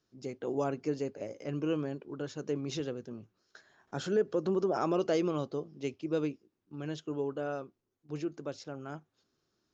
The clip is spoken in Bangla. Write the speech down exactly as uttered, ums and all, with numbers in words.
যে একটা ওয়ার্কের যে একটা এনভায়রনমেন্ট ওটার সাথে মিশে যাবে তুমি। আসলে প্রথম প্রথম আমারও তাই মনে হতো যে কিভাবে ম্যানেজ করবো ওটা বুঝে উঠতে পারছিলাম না।